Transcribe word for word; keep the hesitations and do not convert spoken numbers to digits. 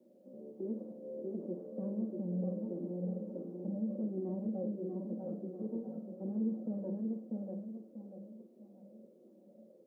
Estamos en nuestro mundo, en un seminario para el futuro, and understand, and understand, and understand.